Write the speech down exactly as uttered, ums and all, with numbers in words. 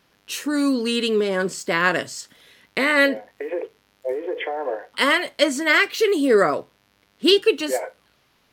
true leading man status. And yeah, he's, a, he's a charmer. And as an action hero, he could just yeah.